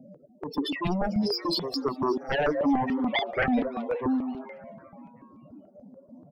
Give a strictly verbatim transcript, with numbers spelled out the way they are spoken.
It's extremely suspicious that there's no information about them.